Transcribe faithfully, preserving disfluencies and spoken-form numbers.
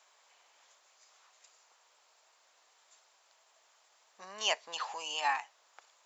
нет нихуя